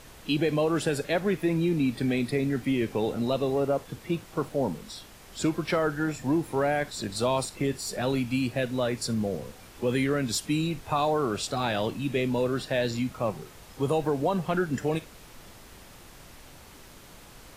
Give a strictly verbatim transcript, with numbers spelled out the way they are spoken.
eBay Motors has everything you need to maintain your vehicle and level it up to peak performance. Superchargers, roof racks, exhaust kits, L E D headlights, and more. Whether you're into speed, power, or style, eBay Motors has you covered. With over one hundred twenty